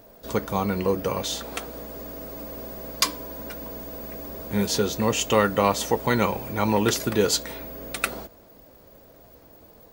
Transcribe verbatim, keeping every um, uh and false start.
Click on and load DOS. And it says North Star DOS four point oh. Now I'm going to list the disk.